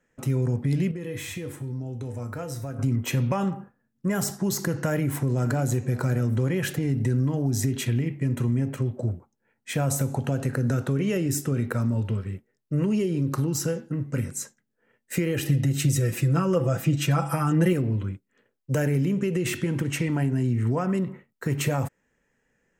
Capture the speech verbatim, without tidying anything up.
Europei Libere, șeful Moldovagaz, Vadim Ceban, ne-a spus că tariful la gaze pe care îl dorește e din nou zece lei pentru metrul cub. Și asta cu toate că datoria istorică a Moldovei nu e inclusă în preț. Firește, decizia finală va fi cea a ANRE-ului, dar e limpede și pentru cei mai naivi oameni că cea